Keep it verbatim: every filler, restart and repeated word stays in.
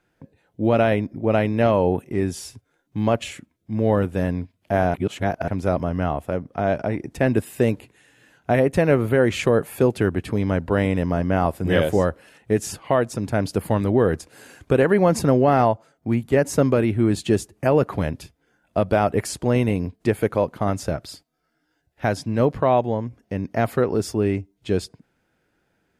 what I what I know is much more than uh, comes out my mouth. I, I I tend to think. I tend to have a very short filter between my brain and my mouth, and yes. therefore it's hard sometimes to form the words. But every once in a while, we get somebody who is just eloquent about explaining difficult concepts, has no problem and effortlessly just